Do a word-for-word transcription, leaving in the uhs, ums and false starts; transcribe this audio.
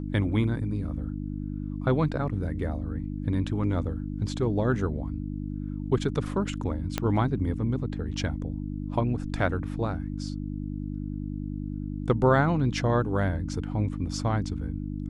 and Weena in the other. I went out of that gallery and into another and still larger one, which at the first glance reminded me of a military chapel hung with tattered flags. The brown and charred rags that hung from the sides of it